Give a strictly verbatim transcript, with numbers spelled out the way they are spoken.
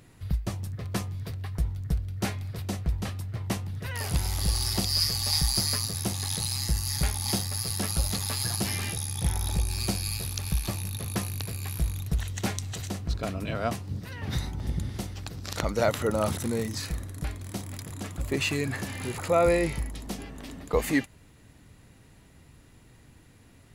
What's going on here, Al? Come down for an afternoon's fishing with Chloe. Got a few